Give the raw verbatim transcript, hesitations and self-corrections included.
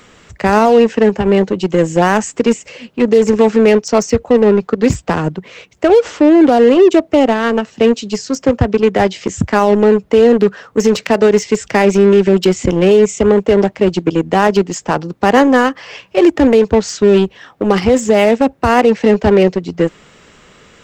o enfrentamento de desastres e o desenvolvimento socioeconômico do Estado. Então, o fundo, além de operar na frente de sustentabilidade fiscal, mantendo os indicadores fiscais em nível de excelência, mantendo a credibilidade do Estado do Paraná, ele também possui uma reserva para enfrentamento de desastres